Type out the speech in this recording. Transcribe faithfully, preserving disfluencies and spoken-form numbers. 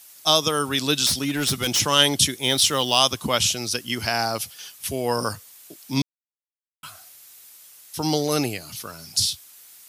other religious leaders have been trying to answer a lot of the questions that you have for, for millennia, friends.